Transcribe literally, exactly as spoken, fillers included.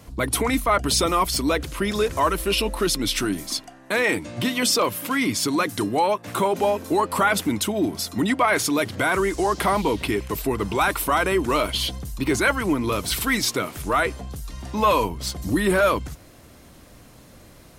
Like twenty-five percent off select pre-lit artificial Christmas trees. And get yourself free select DeWalt, Cobalt, or Craftsman tools when you buy a select battery or combo kit before the Black Friday rush. Because everyone loves free stuff, right? Lowe's, we help.